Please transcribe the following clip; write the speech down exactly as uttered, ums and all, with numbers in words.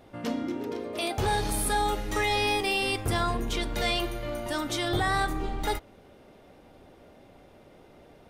It looks so pretty, don't you think? Don't you love the